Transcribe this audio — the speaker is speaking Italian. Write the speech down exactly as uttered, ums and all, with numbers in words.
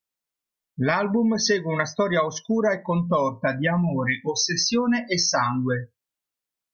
L'album segue una storia oscura e contorta di amore, ossessione e sangue.